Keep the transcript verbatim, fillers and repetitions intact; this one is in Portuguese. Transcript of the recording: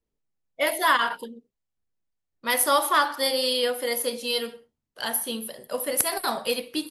Exato. Mas só o fato dele oferecer dinheiro, assim, oferecer não, ele